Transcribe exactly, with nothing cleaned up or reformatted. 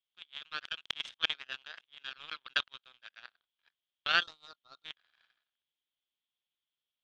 ఏమాత్రం తీసుకోని విధంగా ఈయన రోల్ ఉండబోతుందట. బాలయ్య బాబీ